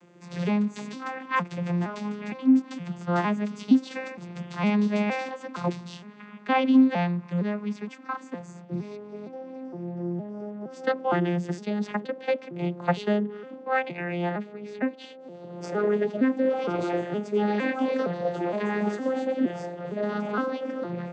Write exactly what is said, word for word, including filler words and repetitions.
Students are active in their own learning, so as a teacher, I am there as a coach, guiding them through their research process. Step one is the students have to pick a question or an area of research. So we're looking at the relationship between the following